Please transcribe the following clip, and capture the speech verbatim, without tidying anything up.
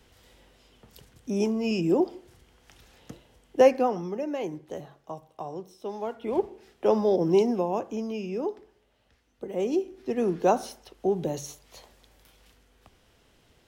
I Nyo. De gamle mente at alt som ble gjort, da månen var i Nyo, blei drugast og best.